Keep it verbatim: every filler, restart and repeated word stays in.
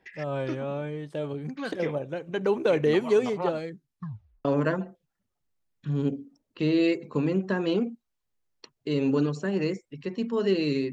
Trời ơi, sao vẫn là sao kiểu mà nó, nó đúng thời điểm dữ vậy trời. Ahora, ¿qué, coméntame en Buenos Aires, qué tipo de,